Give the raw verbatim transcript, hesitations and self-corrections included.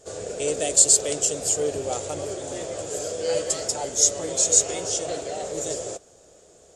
Airbag suspension through to one hundred eighty ton spring suspension with a